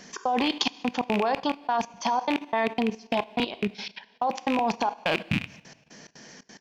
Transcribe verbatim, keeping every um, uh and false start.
Scotti came from a working-class Italian-American family in Baltimore suburbs.